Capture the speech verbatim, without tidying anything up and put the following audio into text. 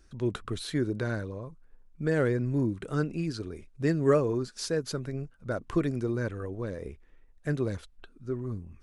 Able to pursue the dialogue, Marian moved uneasily, then rose, said something about putting the letter away, and left the room.